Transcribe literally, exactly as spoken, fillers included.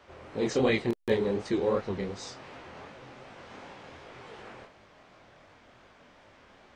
Link's Awakening and two Oracle games.